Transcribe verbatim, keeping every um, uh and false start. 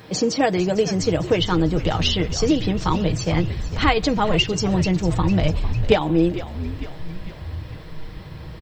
星期二的一个例行记者会上呢，就表示习近平访美前派政法委书记孟建柱访美，表明